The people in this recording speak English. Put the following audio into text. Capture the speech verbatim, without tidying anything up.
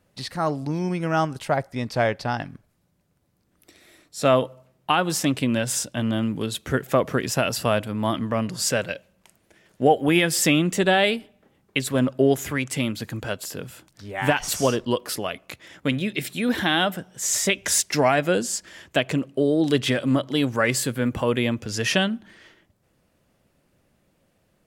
just kind of looming around the track the entire time. So I was thinking this and then was pre- felt pretty satisfied when Martin Brundle said it. What we have seen today is when all three teams are competitive. Yes. That's what it looks like. When you, if you have six drivers that can all legitimately race within podium position,